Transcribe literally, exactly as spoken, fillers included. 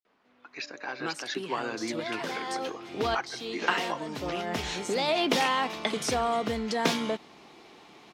Aquesta casa està situada dins el carrer Major. Lay back, it's all been done before.